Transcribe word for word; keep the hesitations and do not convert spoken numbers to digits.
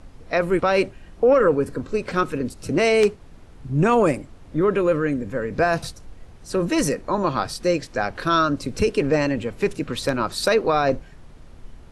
every bite. Order with complete confidence today, knowing you're delivering the very best. So visit omaha steaks dot com to take advantage of fifty percent off site-wide